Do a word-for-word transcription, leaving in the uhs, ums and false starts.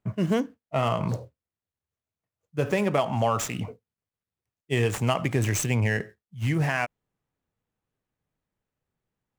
Mm-hmm. Um, the thing about Marcy is not because you're sitting here, you have